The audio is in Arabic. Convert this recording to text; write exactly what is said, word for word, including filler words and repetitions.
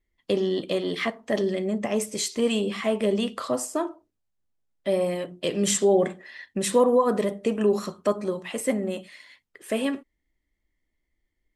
ال ال حتى ال- ان انت عايز تشتري حاجة ليك خاصة، آه، مشوار مشوار واقعد ارتب له واخطط له بحيث ان، فاهم.